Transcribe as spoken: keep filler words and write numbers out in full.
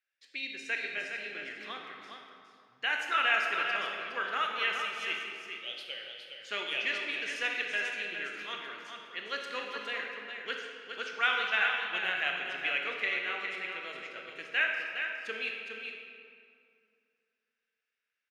Be the second best team in your conference. That's not asking a ton. You are not in the S E C. That's fair. That's fair. So yeah, just be the second best team in your conference, and let's go from there. Let's let's rally back when that happens and be like, okay, now let's think of other stuff, because that's that to me to me.